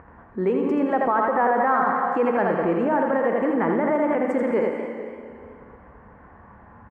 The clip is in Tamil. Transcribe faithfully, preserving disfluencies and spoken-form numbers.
லிங்க்டின்ல பார்த்ததால தான் எனக்கு அந்த பெரிய அலுவலகத்தில் நல்ல வேலை கிடைச்சிருக்கு.